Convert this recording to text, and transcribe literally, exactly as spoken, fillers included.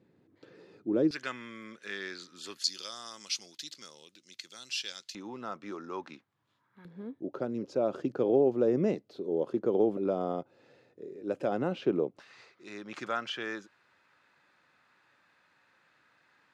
אולי זה גם, אה, זאת זירה משמעותית מאוד, מכיוון שהטיעון הביולוגי, mm-hmm. הוא כאן נמצא הכי קרוב לאמת, או הכי קרוב לטענה שלו, מכיוון ש...